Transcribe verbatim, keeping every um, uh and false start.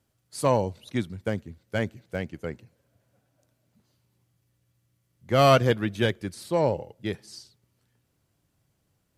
Saul, excuse me, thank you, thank you, thank you, thank you. God had rejected Saul, yes.